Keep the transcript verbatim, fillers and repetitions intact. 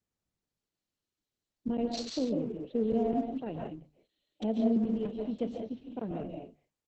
Mae'r swydd rhywle yn Ffrainc er mwyn i ni allu dysgu Ffrangeg.